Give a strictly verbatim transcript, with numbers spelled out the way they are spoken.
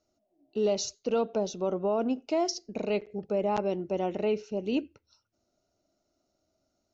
Les tropes borbòniques recuperaven per al rei Felip